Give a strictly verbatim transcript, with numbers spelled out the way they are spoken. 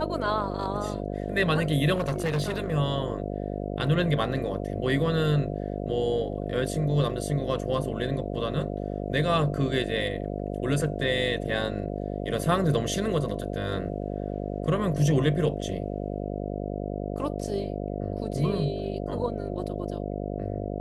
하구나. 아. 근데 만약에 이런 거 자체가 싫으면 안 올리는 게 맞는 것 같아. 뭐 이거는 뭐 여자친구 남자친구가 좋아서 올리는 것보다는 내가 그게 이제 올렸을 때에 대한 이런 상황들이 너무 싫은 거잖아 어쨌든. 그러면 굳이 올릴 필요 없지. 그렇지. 굳이 음, 그거는 어. 맞아 맞아.